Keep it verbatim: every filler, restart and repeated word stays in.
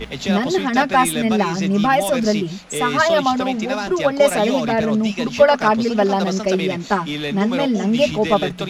ನನ್ನ ಹಣಕಾಸಿನೆಲ್ಲ ನಿಭಾಯಿಸೋದ್ರಲ್ಲಿ ಸಹಾಯ ಮಾಡೋ ಒಬ್ರು ಒಳ್ಳೆ ಸಲಹೆಗಾರರನ್ನು ಹುಡ್ಕೊಳಕ್ ಆಗ್ಲಿಲ್ವಲ್ಲ ನನ್ನ ಕೈಲಿ ಅಂತ ನನ್ ಮೇಲೆ ನಂಗೆ ಕೋಪ ಬರ್ತು.